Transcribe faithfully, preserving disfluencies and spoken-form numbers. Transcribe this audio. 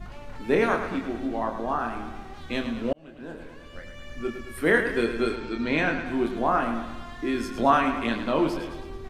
They are people who are blind and won't admit it. Right. The, the, the, the man who is blind is blind and knows it.